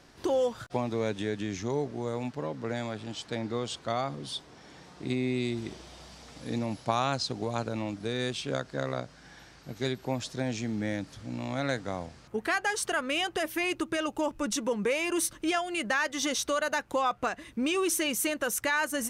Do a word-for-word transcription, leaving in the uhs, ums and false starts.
motor. Quando é dia de jogo é um problema, a gente tem dois carros e, e não passa, o guarda não deixa, aquela, aquele constrangimento, não é legal. O cadastramento é feito pelo Corpo de Bombeiros e a unidade gestora da Copa. mil e seiscentas casas